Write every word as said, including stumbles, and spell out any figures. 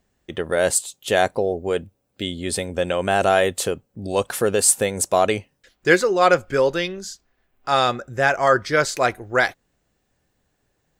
to rest, Jackal would be using the Nomad Eye to look for this thing's body. There's a lot of buildings um, that are just like wrecked.